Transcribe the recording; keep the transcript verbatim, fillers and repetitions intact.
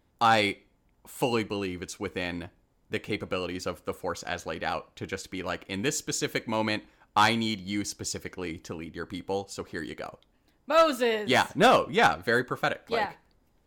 I fully believe it's within the capabilities of the Force as laid out to just be like, in this specific moment, I need you specifically to lead your people, so here you go. Moses! Yeah, no, yeah, very prophetic. Yeah. Like,